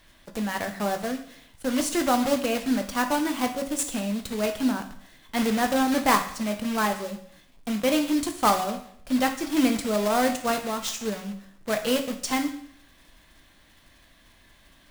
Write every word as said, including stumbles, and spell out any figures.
the matter, however, for Mister Bumble gave him a tap on the head with his cane to wake him up, and another on the back to make him lively, and bidding him to follow, conducted him into a large whitewashed room, where eight or ten